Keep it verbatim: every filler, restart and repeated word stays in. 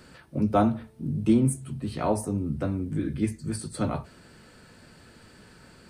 Und dann dehnst du dich aus, dann, dann gehst, wirst du zu einer